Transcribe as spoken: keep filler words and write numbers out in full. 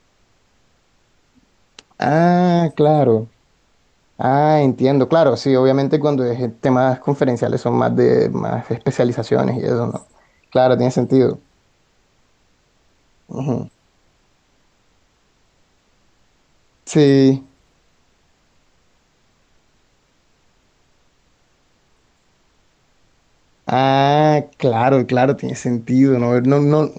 Ah, claro. Ah, entiendo. Claro, sí, obviamente cuando es temas conferenciales son más de más especializaciones y eso, ¿no? Claro, tiene sentido. Ujú. Sí, ah, claro, claro, tiene sentido, ¿no? No, no,